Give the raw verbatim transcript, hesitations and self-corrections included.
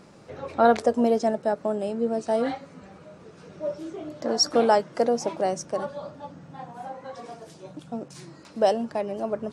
और अब तक मेरे चैनल पे आप लोग नए व्यूअर्स आए तो इसको लाइक करो, सब्सक्राइब करो, बेल आइकन का बटन